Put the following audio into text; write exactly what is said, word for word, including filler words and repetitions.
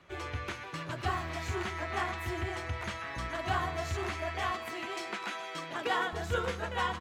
Agata szuka pracy, Agata szuka pracy, Agata szuka pracy.